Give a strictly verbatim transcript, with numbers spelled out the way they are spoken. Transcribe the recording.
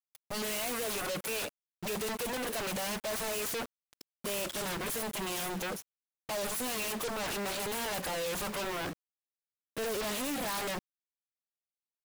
Convivencia, yo creo que yo te entiendo porque a mí también me pasa eso de tener presentimientos. A veces me vienen como imágenes a la cabeza como, pero imágenes raras.